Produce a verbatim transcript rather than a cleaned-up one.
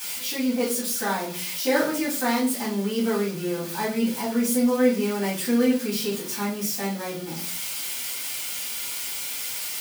Make sure you hit subscribe. Share it with your friends and leave a review. I read every single review and I truly appreciate the time you spend writing it.